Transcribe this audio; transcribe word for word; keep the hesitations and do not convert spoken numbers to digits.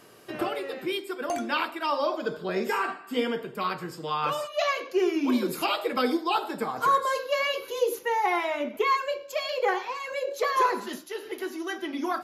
Don't eat the pizza, but don't knock it all over the place. God damn it, the Dodgers lost. Oh, Yankees! What are you talking about? You love the Dodgers. I'm a Yankees fan. Derek Jeter, Aaron Judge. Judge, just because you lived in New York